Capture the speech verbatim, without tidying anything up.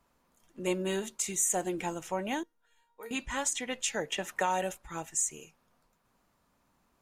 They moved to Southern California, where he pastored a church of God of Prophecy.